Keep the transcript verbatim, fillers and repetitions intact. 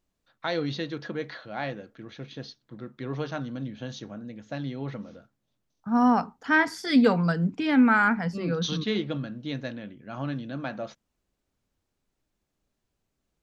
还有一些就特别可爱的，比如说是，比如比如说像你们女生喜欢的那个三丽鸥什么的。哦，它是有门店吗？还是嗯，有什么？直接一个门店在那里，然后呢，你能买到